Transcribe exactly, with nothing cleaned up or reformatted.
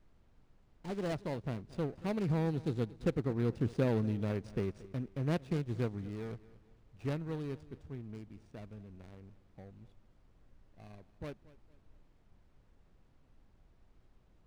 I get asked all the time, so how many homes does a typical realtor sell in the United States? And, and that changes every year. Generally, it's between maybe seven and nine homes. Uh, but